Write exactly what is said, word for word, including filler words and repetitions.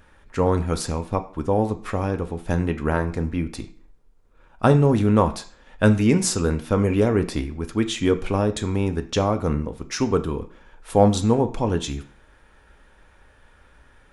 drawing herself up with all the pride of offended rank and beauty. I know you not, and the insolent familiarity with which you apply to me the jargon of a troubadour forms no apology